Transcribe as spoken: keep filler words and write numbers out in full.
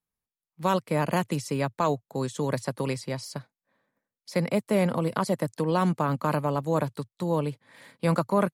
Valkea rätisi ja paukkui suuressa tulisijassa. Sen eteen oli asetettu lampaan karvalla vuorattu tuoli, jonka korkea